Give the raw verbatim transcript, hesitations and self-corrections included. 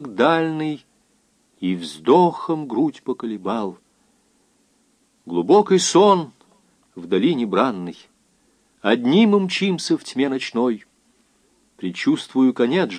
дальний и вздохом грудь поколебал. Глубокий сон в долине бранной, одни мы мчимся в тьме ночной. Предчувствую конец